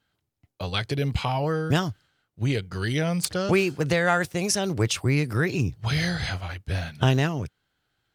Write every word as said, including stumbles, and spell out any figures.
elected in power. Yeah. We agree on stuff. We There are things on which we agree. Where have I been? I know.